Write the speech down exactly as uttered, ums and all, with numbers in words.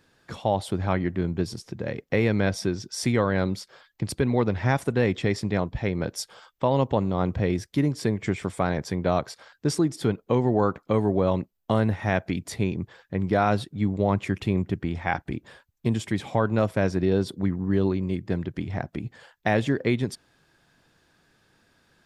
costs with how you're doing business today. A M Ss, C R Ms can spend more than half the day chasing down payments, following up on non-pays, getting signatures for financing docs. This leads to an overworked, overwhelmed, unhappy team. And guys, you want your team to be happy. Industry's hard enough as it is. We really need them to be happy. As your agents